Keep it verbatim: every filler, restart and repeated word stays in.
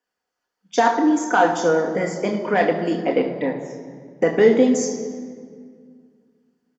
Japanese culture is incredibly addictive. The buildings